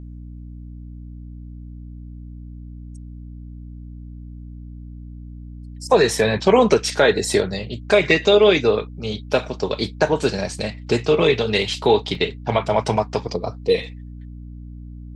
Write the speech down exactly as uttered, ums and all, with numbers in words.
そうですよね。トロント近いですよね。一回デトロイドに行ったことが、行ったことじゃないですね。デトロイドで飛行機でたまたま泊まったことがあって、